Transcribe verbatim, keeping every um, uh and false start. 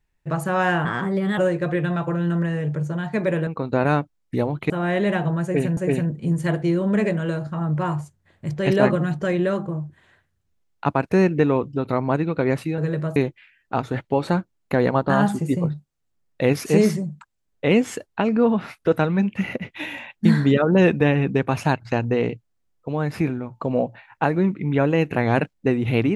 Pasaba a Leonardo DiCaprio, no me acuerdo el nombre del personaje, pero lo que Contará, digamos que pasaba a él era como esa eh, eh, incer- incertidumbre que no lo dejaba en paz. Estoy loco, no exacto. estoy loco. Aparte de, de lo, lo traumático que había sido ¿Qué le pasa? eh, a su esposa que había matado a Ah, sus sí, sí. hijos. Es, Sí, es, sí. es algo totalmente inviable de, de pasar, o sea, de, ¿cómo decirlo? Como algo in- inviable de tragar, de digerir